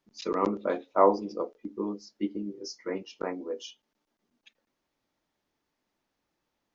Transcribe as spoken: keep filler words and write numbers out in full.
surrounded by thousands of people speaking a strange language.